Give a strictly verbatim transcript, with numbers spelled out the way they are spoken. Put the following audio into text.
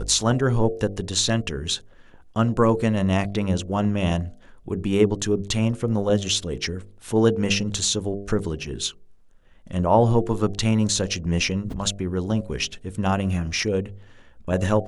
But Slender hoped that the dissenters, unbroken and acting as one man, would be able to obtain from the legislature full admission to civil privileges. And all hope of obtaining such admission must be relinquished if Nottingham should, by the help